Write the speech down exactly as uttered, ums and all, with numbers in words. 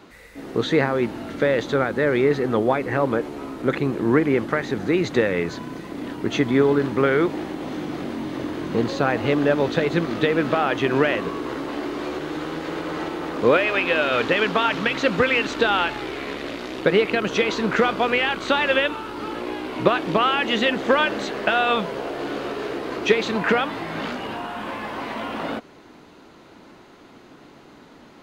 We'll see how he fares tonight. There he is in the white helmet, looking really impressive these days. Richard Ewell in blue. Inside him, Neville Tatum, David Barge in red. Away we go. David Barge makes a brilliant start. But here comes Jason Crump on the outside of him. But Barge is in front of Jason Crump.